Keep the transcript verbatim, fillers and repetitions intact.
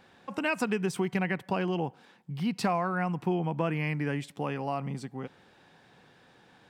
Something else I did this weekend, I got to play a little guitar around the pool with my buddy Andy that I used to play a lot of music with.